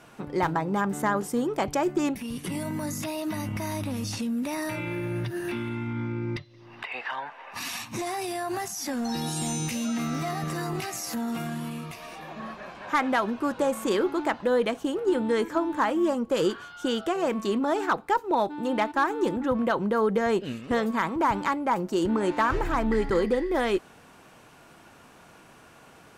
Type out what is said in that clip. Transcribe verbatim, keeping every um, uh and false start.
làm bạn nam xao xuyến cả trái tim. Vì yêu một giây mà cả đời chìm đắm thì không lỡ yêu mất rồi, giờ thì mình lỡ thương mất rồi. Hành động cute xỉu của cặp đôi đã khiến nhiều người không khỏi ghen tị khi các em chỉ mới học cấp một nhưng đã có những rung động đầu đời hơn hẳn đàn anh đàn chị mười tám hai mươi tuổi đến nơi.